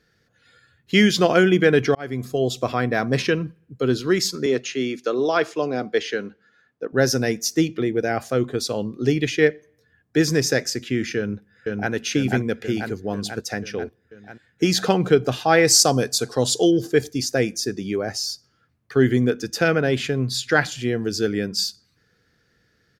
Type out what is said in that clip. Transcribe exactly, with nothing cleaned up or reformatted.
Hugh's not only been a driving force behind our mission, but has recently achieved a lifelong ambition that resonates deeply with our focus on leadership, business execution, and achieving the peak of one's potential. He's conquered the highest summits across all fifty states in the U S, proving that determination, strategy, and resilience